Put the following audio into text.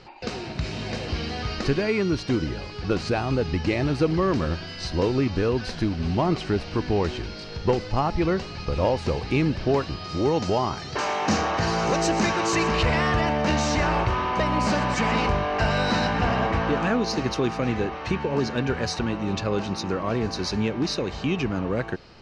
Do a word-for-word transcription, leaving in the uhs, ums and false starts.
Today in the studio, the sound that began as a murmur slowly builds to monstrous proportions, both popular but also important worldwide. What's a frequency cat at the shopping train? Uh-huh. Yeah, I always think it's really funny that people always underestimate the intelligence of their audiences, and yet we sell a huge amount of records.